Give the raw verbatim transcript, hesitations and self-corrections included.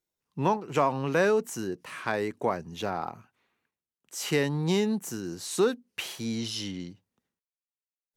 我讓老子太管家，前人之述譬喻。